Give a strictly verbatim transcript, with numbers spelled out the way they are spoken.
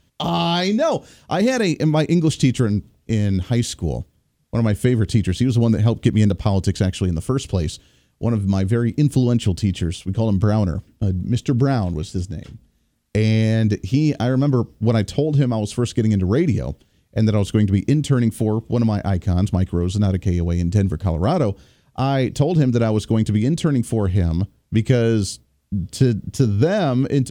I know. I had a my English teacher in, in high school, one of my favorite teachers. He was the one that helped get me into politics actually in the first place. One of my very influential teachers. We called him Browner. Uh, Mister Brown was his name. And he, I remember when I told him I was first getting into radio and that I was going to be interning for one of my icons, Mike Rosen, out of K O A in Denver, Colorado. I told him that I was going to be interning for him because to to them,